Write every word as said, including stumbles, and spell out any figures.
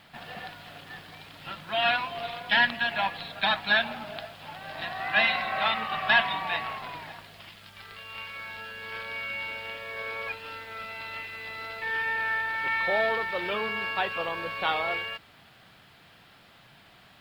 The Royal Standard of Scotland is raised on the battlement. The call of the lone piper on the tower